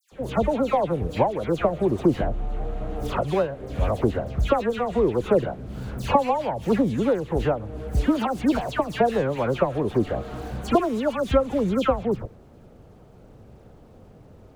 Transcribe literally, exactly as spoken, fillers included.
他都会告诉你往我这账户里汇钱。很多人往上汇钱，诈骗账户有个特点，他往往不是一个人受骗的，经常几百上千的人往这账户里汇钱。那么你银行监控一个账户